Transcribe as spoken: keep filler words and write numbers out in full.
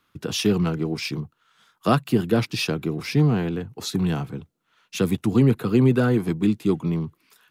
התעשר מהגירושים. רק כי הרגשתי שהגירושים האלה עושים לי עוול. שהוויתורים יקרים מדי ובלתי הוגנים.